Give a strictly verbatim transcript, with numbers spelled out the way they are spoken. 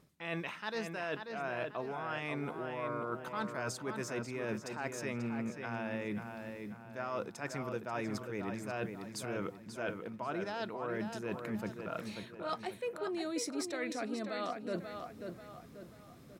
And how does and that, how does that uh, align, align or, or contrast with this idea of taxing, taxing, uh, val taxing for the value is created? Does that sort of does that embody that, or does it conflict with that? Well, I think when the O E C D started talking about the